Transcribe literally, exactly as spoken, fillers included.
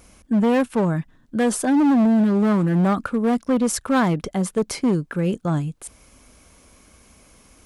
Therefore, the sun and the moon alone are not correctly described as the two great lights.